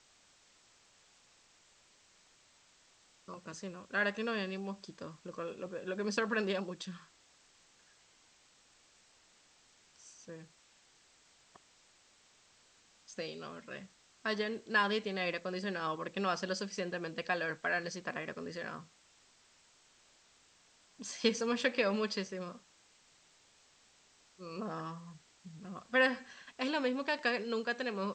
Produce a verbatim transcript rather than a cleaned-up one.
No, casi no. La verdad que no había ni mosquitos, lo, cual- lo que, lo que me sorprendía mucho. Sí, sí, no, re. Allá nadie tiene aire acondicionado porque no hace lo suficientemente calor para necesitar aire acondicionado. Sí, eso me choqueó muchísimo. No, no. Pero es, es lo mismo que acá nunca tenemos